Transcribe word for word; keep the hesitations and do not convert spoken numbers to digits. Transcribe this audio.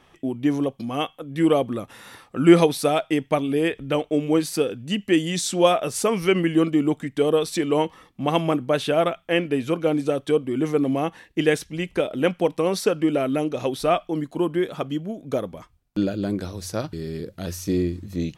au développement durable. Le Hausa est parlé dans au moins dix pays, soit cent vingt millions de locuteurs, selon Mohamed Bachar, un des organisateurs de l'événement. Il explique l'importance de la langue Hausa au micro de Habibou Garba. La langue Hausa est assez véhiculée